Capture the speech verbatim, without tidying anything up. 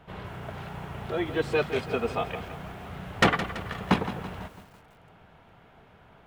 So you can just set this to the side.